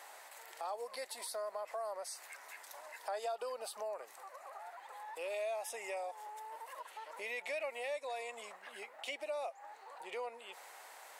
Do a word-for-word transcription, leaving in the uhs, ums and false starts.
I will get you some, I promise. How y'all doing this morning? Yeah, I see y'all. You did good on your egg laying. You, you keep it up. You're doing. You,